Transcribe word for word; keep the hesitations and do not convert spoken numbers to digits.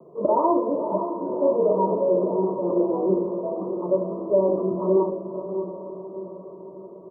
Kita juga harus berikan yang terbaik. Harus misalnya